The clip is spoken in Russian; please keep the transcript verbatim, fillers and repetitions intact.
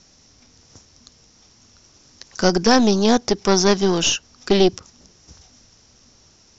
когда меня ты позовешь клип